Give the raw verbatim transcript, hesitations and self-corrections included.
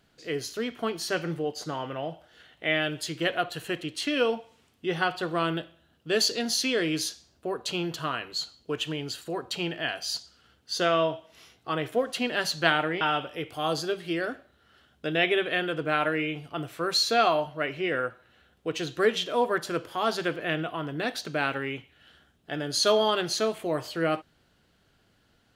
is three point seven volts nominal, and to get up to fifty-two, you have to run this in series fourteen times, which means fourteen S. So on a fourteen S battery, you have a positive here, the negative end of the battery on the first cell right here, which is bridged over to the positive end on the next battery, and then so on and so forth throughout.